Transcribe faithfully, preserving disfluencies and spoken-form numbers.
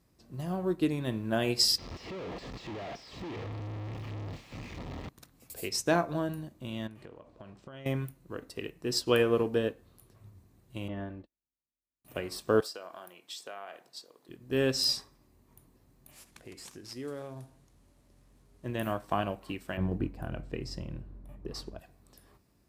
Now we're getting a nice tilt to that sphere. Paste that one and go up one frame, rotate it this way a little bit, and vice versa on each side. So we'll do this, paste the zero, and then our final keyframe will be kind of facing this way.